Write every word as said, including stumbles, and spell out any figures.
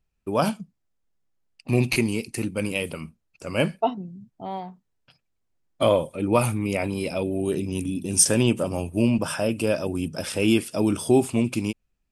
الوهم ممكن يقتل بني آدم، تمام. فاهم، اه. اه الوهم يعني، او ان الانسان يبقى موهوم بحاجة او يبقى خايف، او الخوف ممكن